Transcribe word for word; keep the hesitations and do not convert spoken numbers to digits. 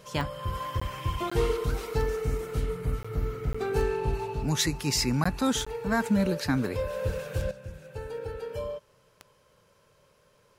Μουσική σήματος Δάφνη Αλεξανδρή.